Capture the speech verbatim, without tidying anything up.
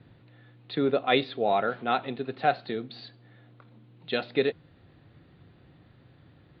to the ice water, not into the test tubes. Just get it